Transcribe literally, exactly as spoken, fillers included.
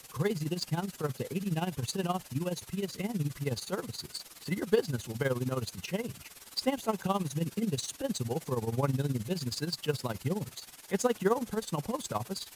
Crazy discounts for up to eighty-nine percent off U S P S and U P S services, so your business will barely notice the change. Stamps dot com has been indispensable for over one million businesses just like yours. It's like your own personal post office,